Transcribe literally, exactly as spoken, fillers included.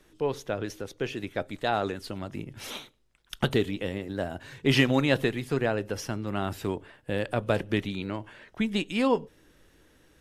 posta questa specie di capitale, insomma, di terri- eh, la egemonia territoriale da San Donato eh, a Barberino. Quindi io